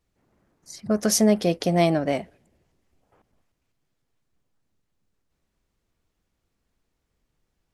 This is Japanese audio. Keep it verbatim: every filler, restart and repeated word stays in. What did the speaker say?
仕事しなきゃいけないので、